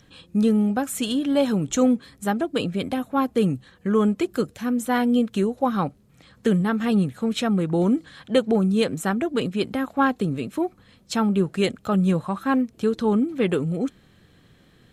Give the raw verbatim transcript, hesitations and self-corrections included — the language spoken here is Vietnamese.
Nhưng bác sĩ Lê Hồng Trung, Giám đốc Bệnh viện Đa khoa tỉnh, luôn tích cực tham gia nghiên cứu khoa học. Từ năm hai nghìn không trăm mười bốn, được bổ nhiệm Giám đốc Bệnh viện Đa khoa tỉnh Vĩnh Phúc trong điều kiện còn nhiều khó khăn, thiếu thốn về đội ngũ.